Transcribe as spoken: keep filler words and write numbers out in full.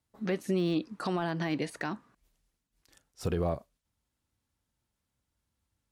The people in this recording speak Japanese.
別に困らないですか？それは